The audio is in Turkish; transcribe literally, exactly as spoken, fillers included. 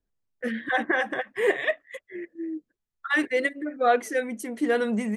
Ay benim de bu akşam için planım dizi